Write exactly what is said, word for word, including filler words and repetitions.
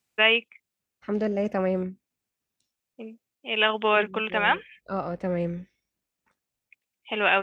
ازيك؟ الحمد لله تمام. ايه الاخبار؟ كله تمام. اه اه تمام. حلو قوي.